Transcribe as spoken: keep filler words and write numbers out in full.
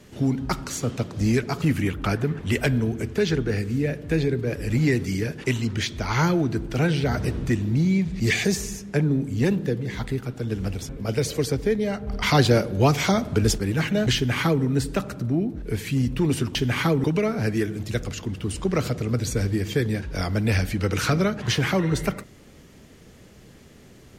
يكون أقصى تقدير أقيفري القادم، لأنه التجربة هذه تجربة ريادية اللي باش تعاود ترجع التلميذ يحس أنه ينتمي حقيقة للمدرسة. مدرسة فرصة ثانية حاجة واضحة بالنسبة لنا احنا باش نحاولوا نستقطبوا في تونس باش نحاولوا كبرى، هذه الانطلاقة باش تكون تونس كبرى خاطر المدرسة هذه الثانية عملناها في باب الخضراء باش نحاولوا نستقطب